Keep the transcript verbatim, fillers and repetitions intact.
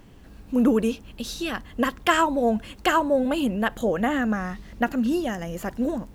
มึงดูดิไอ้เหี้ยนัดเก้าโมงเก้าโมงไม่เห็นโผล่หน้ามานัดทำเหี้ยอะไรสัตว์ง่วง